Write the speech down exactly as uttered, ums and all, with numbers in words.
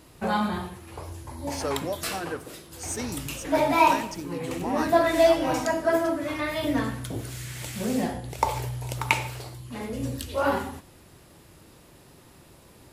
Mama. So what kind of seeds are you planting in your mind?